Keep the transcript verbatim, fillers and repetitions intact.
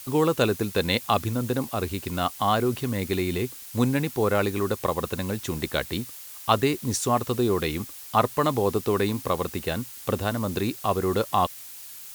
ആഗോളതലത്തിൽ തന്നെ അഭിനന്ദനം അർഹിക്കുന്ന ആരോഗ്യമേഖലയിലെ മുന്നണിപ്പോരാളികളുടെ പ്രവർത്തനങ്ങൾ ചൂണ്ടിക്കാട്ടി, അതേ നിസ്വാർത്ഥതയോടെയും അർപ്പണബോധത്തോടെയും പ്രവർത്തിക്കാൻ പ്രധാനമന്ത്രി അവരോട് ആഹ്വാനം ചെയ്തു.